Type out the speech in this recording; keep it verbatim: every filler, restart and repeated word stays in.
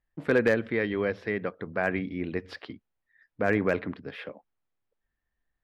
Philadelphia, U S A, Doctor Barry E. Lidsky. Barry, welcome to the show.